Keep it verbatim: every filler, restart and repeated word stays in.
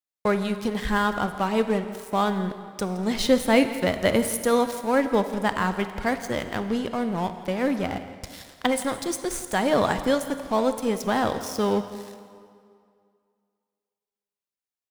Or you can have a vibrant, fun, delicious outfit that is still affordable for the average person, and we are not there yet. And it's not just the style, I feel it's the quality as well. So